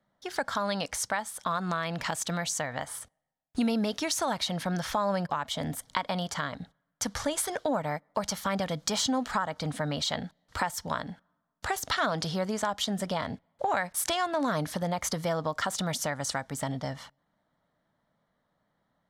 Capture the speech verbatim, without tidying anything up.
Thank you for calling Express Online Customer Service. You may make your selection from the following options at any time. To place an order or to find out additional product information, press one. Press pound to hear these options again, or stay on the line for the next available customer service representative.